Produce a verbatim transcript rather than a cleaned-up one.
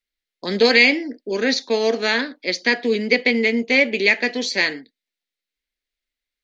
Ondoren, Urrezko Horda estatu independente bilakatu zen.